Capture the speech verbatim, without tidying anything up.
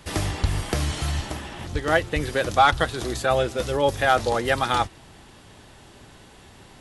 The great things about the bar crushers we sell is that they're all powered by Yamaha.